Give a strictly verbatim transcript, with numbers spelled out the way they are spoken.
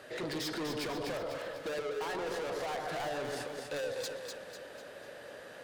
secondary school jumper that I know for a fact I have uh,